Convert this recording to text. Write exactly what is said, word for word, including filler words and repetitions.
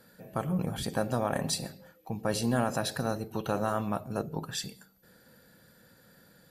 Per la Universitat de València, compagina la tasca de diputada amb l'advocacia.